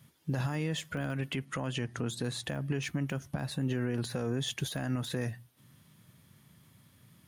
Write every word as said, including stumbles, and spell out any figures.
The highest priority project was the establishment of passenger rail service to San Jose.